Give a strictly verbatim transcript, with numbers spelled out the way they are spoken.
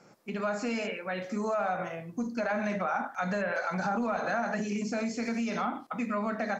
ඊට පස්සේ වයිෆ් කිව්වා මේ මුකුත් කරන්න එපා. අද අඟහරුවාද අද හීලින් සර්විස් එක තියෙනවා. අපි ප්‍රොපෝට් එකක්